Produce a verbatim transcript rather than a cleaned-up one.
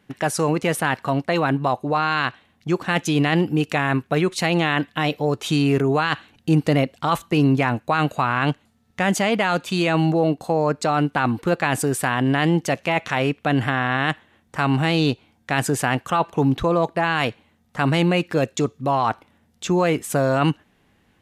กระทรวงวิทยาศาสตร์ของไต้หวันบอกว่ายุค ห้าจี นั้นมีการประยุกต์ใช้งาน ไอ โอ ที หรือว่า Internet of Things อย่างกว้างขวางการใช้ดาวเทียมวงโคจรต่ำเพื่อการสื่อสารนั้นจะแก้ไขปัญหาทำให้การสื่อสารครอบคลุมทั่วโลกได้ทำให้ไม่เกิดจุดบอดช่วยเสริม